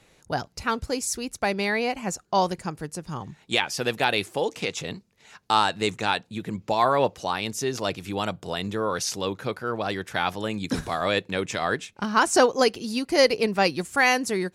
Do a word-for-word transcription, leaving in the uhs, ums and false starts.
Well, TownePlace Suites by Marriott has all the comforts of home. Yeah, so they've got a full kitchen. Uh, they've got, you can borrow appliances, like if you want a blender or a slow cooker while you're traveling, you can borrow it, no charge. Uh-huh. So like you could invite your friends or your